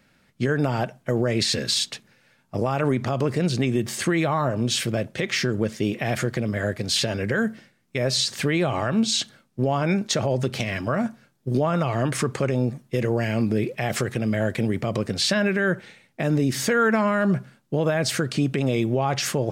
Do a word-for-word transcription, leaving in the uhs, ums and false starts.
You're not a racist. A lot of Republicans needed three arms for that picture with the African-American senator. Yes, three arms, one to hold the camera, one arm for putting it around the African-American Republican senator, and the third arm, well, that's for keeping a watchful